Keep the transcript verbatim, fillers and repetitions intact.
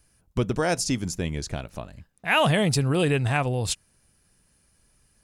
But the Brad Stevens thing is kind of funny. Al Harrington really didn't have a little